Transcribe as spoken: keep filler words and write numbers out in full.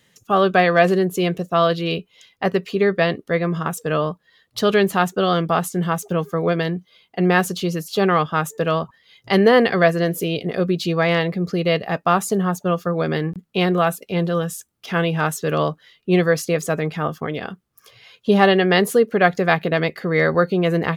followed by a residency in pathology at the Peter Bent Brigham Hospital, Children's Hospital and Boston Hospital for Women, and Massachusetts General Hospital, and then a residency in O B G Y N completed at Boston Hospital for Women and Los Angeles County Hospital, University of Southern California. He had an immensely productive academic career working as an